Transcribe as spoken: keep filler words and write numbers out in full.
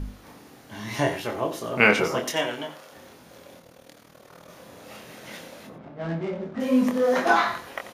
Yeah, I sure hope so. Yeah, sure. It's like ten, isn't it? I'm gonna get the things to